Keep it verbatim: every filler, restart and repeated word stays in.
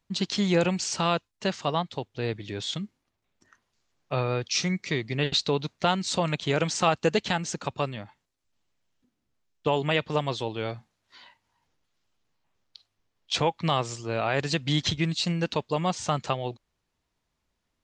önceki yarım saatte falan toplayabiliyorsun. Ee, çünkü güneş doğduktan sonraki yarım saatte de kendisi kapanıyor. Dolma yapılamaz oluyor. Çok nazlı. Ayrıca bir iki gün içinde toplamazsan tam